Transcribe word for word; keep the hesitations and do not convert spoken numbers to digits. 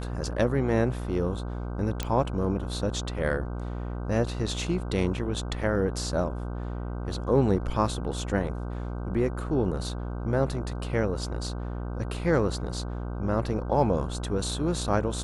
as every man feels in the taut moment of such terror, that his chief danger was terror itself. His only possible strength would be a coolness amounting to carelessness, a carelessness amounting almost to a suicidal